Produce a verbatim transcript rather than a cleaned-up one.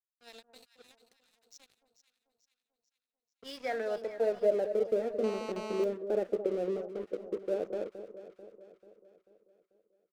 Y ya luego te puedes ver la tercera con más tranquilidad para que tengas más contexto y puedas saber.